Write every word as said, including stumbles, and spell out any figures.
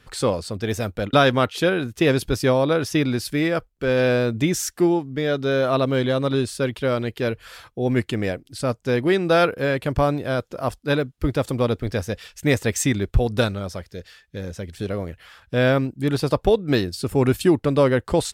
också, som till exempel live-matcher, tv-specialer, sillysvep, eh, disco med eh, alla möjliga analyser, kröniker och mycket mer. Så att eh, gå in där, eh, kampanj at aft- eller .aftonbladet punkt se snedstreck sillypodden, har jag sagt det eh, säkert fyra gånger. Eh, vill du sätta PodMe så får du fjorton dagar kost